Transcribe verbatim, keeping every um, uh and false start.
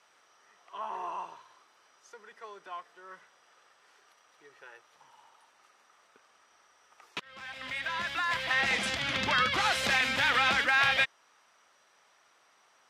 Oh, somebody call a doctor. You'll be fine.